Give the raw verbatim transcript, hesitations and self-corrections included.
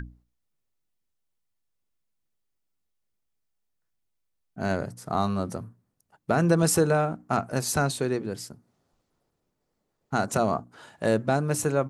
Evet, anladım. Ben de mesela ha, e, sen söyleyebilirsin. Ha, tamam. Ee, ben mesela